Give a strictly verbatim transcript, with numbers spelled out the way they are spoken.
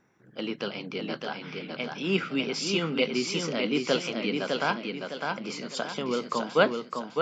a little endian data. And if we assume that this is a little endian data, this instruction will convert